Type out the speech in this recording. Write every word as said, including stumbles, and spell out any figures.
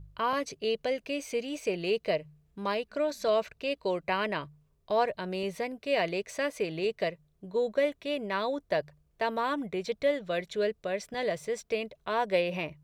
आज एपल के सिरी से लेकर, माइक्रोसॉफ़्ट के कोर्टाना, और अमेज़न के अलेक्सा से लेकर, गूगल के नाऊ तक, तमाम डिजिटल वर्चुअल पर्सनल असिस्टेंट आ गए हैं.